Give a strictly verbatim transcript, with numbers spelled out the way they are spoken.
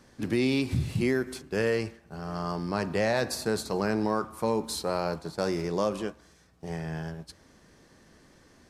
To be here today. Um, my dad says to Landmark folks uh, to tell you he loves you, and it's